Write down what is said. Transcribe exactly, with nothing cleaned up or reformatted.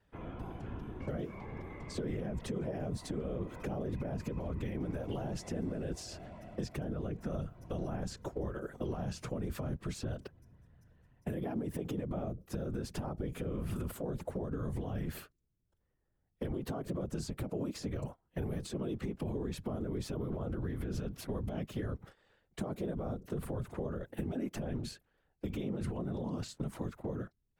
right? So you have two halves to a college basketball game, and that last ten minutes is kind of like the, the last quarter, the last twenty-five percent. And it got me thinking about uh, this topic of the fourth quarter of life. And we talked about this a couple weeks ago, and we had so many people who responded. We said we wanted to revisit, so we're back here talking about the fourth quarter. And many times the game is won and lost in the fourth quarter.